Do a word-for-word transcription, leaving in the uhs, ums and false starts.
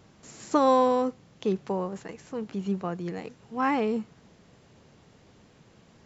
so kaypoh like so busybody like why